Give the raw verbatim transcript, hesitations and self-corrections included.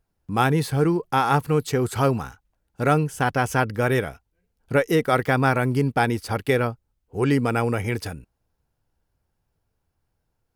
मानिसहरू आआफ्नो छेउछाउमा रङ साटासाट गरेर र एक अर्कामा रङ्गीन पानी छर्केर होली मनाउन हिँड्छन्।